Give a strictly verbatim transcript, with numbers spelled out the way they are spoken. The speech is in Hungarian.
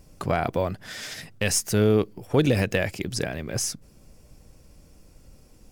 Moszkvában. Ezt uh, hogy lehet elképzelni? Ezt